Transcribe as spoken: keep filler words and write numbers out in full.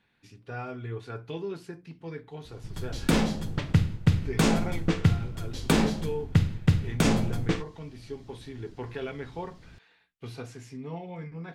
visitable, o sea, todo ese tipo de cosas, o sea, dejar al, al, al sujeto en la mejor condición posible, porque a lo mejor pues asesinó en una